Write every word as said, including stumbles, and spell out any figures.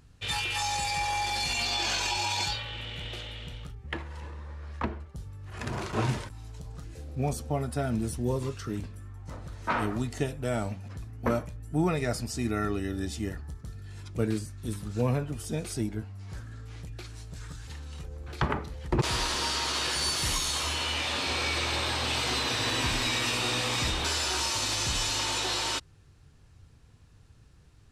Once upon a time, this was a tree that we cut down. Well, we went and got some cedar earlier this year, but it's, it's one hundred percent cedar.